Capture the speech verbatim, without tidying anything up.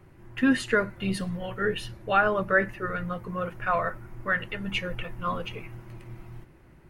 Two-stroke diesel motors, while a breakthrough in locomotive power, were an immature technology.